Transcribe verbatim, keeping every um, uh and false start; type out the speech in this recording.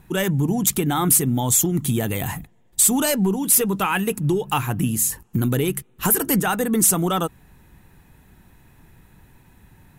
सूरह बुरूज के नाम से मौसूम किया गया है। सूरह बुरूज से मुताल्लिक दो अहादीस। नंबर एक, हजरत जाबिर बिन समुरा